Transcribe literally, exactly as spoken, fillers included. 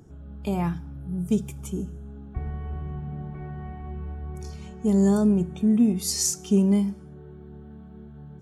er vigtig. Jeg lader mit lys skinne.